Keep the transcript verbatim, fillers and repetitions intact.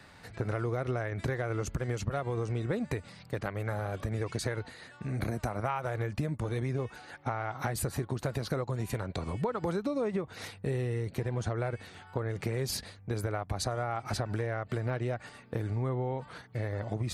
tendrá lugar la entrega de los premios Bravo dos mil veinte, que también ha tenido que ser retardada en el tiempo debido a, a estas circunstancias que lo condicionan todo. Bueno, pues de todo ello eh, queremos hablar con el que es, desde la pasada asamblea plenaria, el nuevo eh, obispo